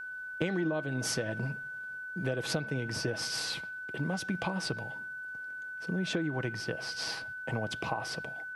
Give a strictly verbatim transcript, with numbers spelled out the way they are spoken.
Amory Lovins said that if something exists, it must be possible. So let me show you what exists and what's possible.